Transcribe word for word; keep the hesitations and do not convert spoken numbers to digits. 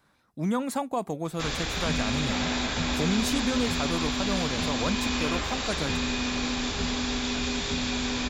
운영성과 보고서를 제출하지 않으면 공시 등의 자료를 활용을 해서 원칙대로 평가 절차